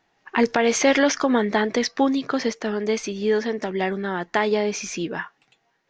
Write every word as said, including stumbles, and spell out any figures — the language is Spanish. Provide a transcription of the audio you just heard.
Al parecer los comandantes púnicos estaban decididos a entablar una batalla decisiva.